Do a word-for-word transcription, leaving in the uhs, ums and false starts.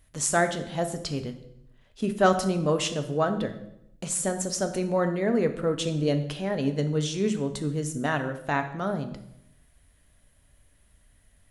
The sergeant hesitated. He felt an emotion of wonder, a sense of something more nearly approaching the uncanny than was usual to his matter-of-fact mind.